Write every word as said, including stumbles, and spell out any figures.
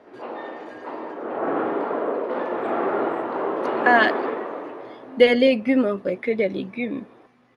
Ah, des légumes en vrai, que des légumes.